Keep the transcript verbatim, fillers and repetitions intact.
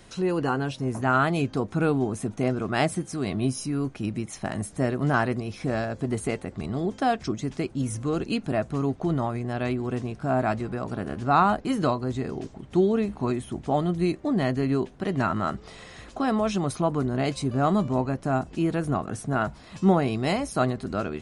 U današnje izdanje, i to prvo u septembru mesecu, emisiju Kibitz Fenster. U narednih pedesetak minuta čućete izbor i preporuku novinara i urednika Radio Beograda dva iz događaja u kulturi koji su u ponudi u nedelju pred nama, koja možemo slobodno reći veoma bogata i raznovrsna. Moje ime je Sonja Todorović